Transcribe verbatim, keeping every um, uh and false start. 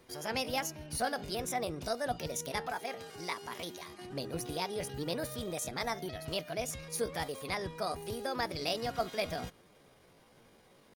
Esos a medias solo piensan en todo lo que les queda por hacer. La parrilla, menús diarios y menús fin de semana y los miércoles su tradicional cocido madrileño completo.